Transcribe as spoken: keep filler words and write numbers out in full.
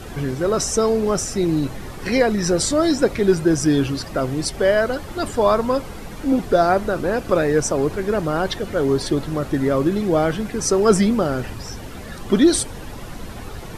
Elas são, assim, realizações daqueles desejos que estavam à espera, na forma mudada, né, para essa outra gramática, para esse outro material de linguagem, que são as imagens. Por isso,